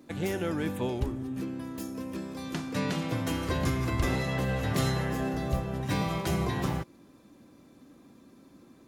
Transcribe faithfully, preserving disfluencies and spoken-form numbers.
Henry Ford.